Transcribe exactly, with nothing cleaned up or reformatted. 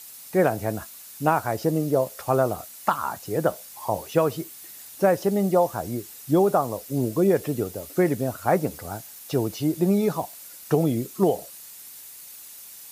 这两天呢，南海咸平礁传来了大捷的好消息，在咸平礁海域游荡了五个月之久的菲律宾海警船九七零一号终于落